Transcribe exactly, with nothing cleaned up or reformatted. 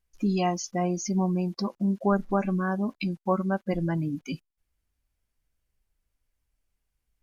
y hasta ese momento un cuerpo armado en forma permanente.